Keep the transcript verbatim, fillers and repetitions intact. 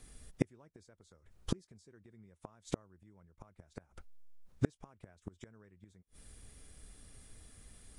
If you like this episode, please consider giving me a five-star review on your podcast app. This podcast was generated using